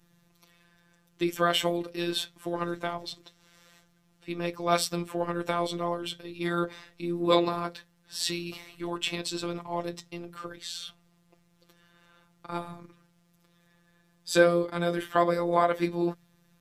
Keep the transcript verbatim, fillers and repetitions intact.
The threshold is four hundred thousand dollars. If you make less than four hundred thousand dollars a year, you will not see your chances of an audit increase. Um, so I know there's probably a lot of people